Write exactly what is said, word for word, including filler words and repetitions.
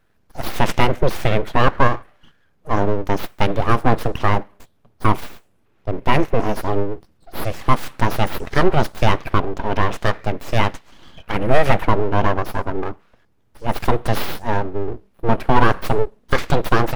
Verständnis für den Körper, ähm, dass dann die Aufmerksamkeit auf dem Denken ist und sich hofft, dass jetzt ein anderes Pferd kommt oder statt dem Pferd ein Löwe kommt oder was auch immer. Jetzt kommt das ähm, Motorrad zum achtundzwanzig